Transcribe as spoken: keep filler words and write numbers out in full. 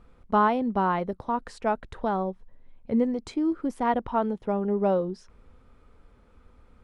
By and by the clock struck twelve, and then the two who sat upon the throne arose.